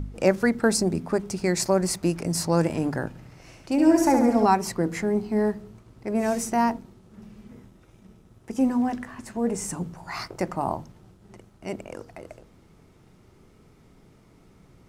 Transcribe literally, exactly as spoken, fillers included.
Every person be quick to hear, slow to speak, and slow to anger. Do you notice I read a lot of scripture in here? Have you noticed that? But you know what? God's word is so practical. And